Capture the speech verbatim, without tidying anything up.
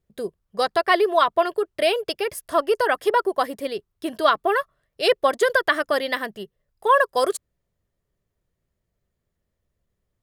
ତୁ ଗତକାଲି ମୁଁ ଆପଣଙ୍କୁ ଟ୍ରେନ୍ ଟିକେଟ୍ ସ୍ଥଗିତ ରଖିବାକୁ କହିଥିଲି, କିନ୍ତୁ ଆପଣ ଏ ପର୍ଯ୍ୟନ୍ତ ତାହା କରିନାହାନ୍ତି, କ'ଣ କରୁ